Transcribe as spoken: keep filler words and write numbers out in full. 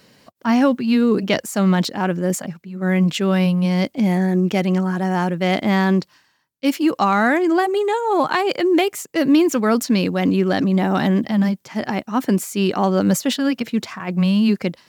I hope you get so much out of this. I hope you are enjoying it and getting a lot out of it. And if you are, let me know. I it makes it means the world to me when you let me know. And and I te- I often see all of them, especially like if you tag me, you could